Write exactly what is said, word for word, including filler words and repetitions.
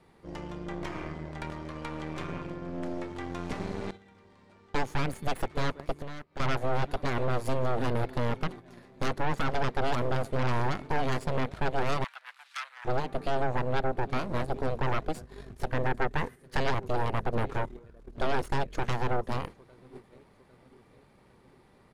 तो फ्रेंड्स देख सकते हैं आप कितना प्यारा व्यू है, कितना अमेजिंग व्यू है नाइट का यहाँ पर। यहाँ थोड़ा सा आगे जाकर एम्बुलेंस में आया है, तो यहाँ से मेट्रो जो है क्योंकि वो वन वे रूट होता है, यहाँ से क्वीन को वापस सिकंदरापुर पर चली आती है यहाँ पर मेट्रो। तो इसका एक छोटा सा रूट है।